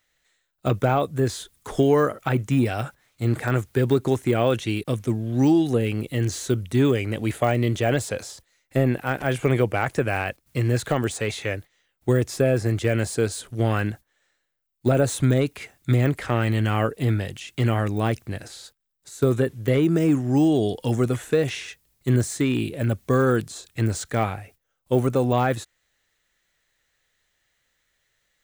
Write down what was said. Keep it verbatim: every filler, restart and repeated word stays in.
about this core idea in kind of biblical theology of the ruling and subduing that we find in Genesis. And I, I just want to go back to that in this conversation where it says in Genesis one, "Let us make mankind in our image, in our likeness, so that they may rule over the fish in the sea and the birds in the sky, over the lives